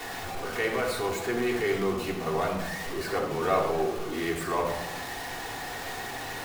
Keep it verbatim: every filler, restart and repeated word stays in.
और कई बार सोचते भी कई लोग कि भगवान इसका बुरा हो, ये फ्लॉप